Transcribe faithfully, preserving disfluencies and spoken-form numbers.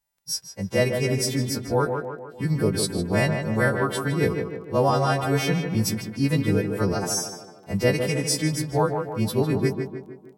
and dedicated student support, you can go to school when and where it works for you. Low online tuition means you can even do it for less. And dedicated student support means we'll be with you.